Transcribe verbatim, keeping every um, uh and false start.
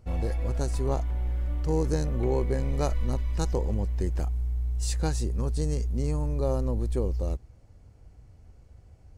ので、私は当然合弁がなったと思っていた。しかし後に日本側の部長と会って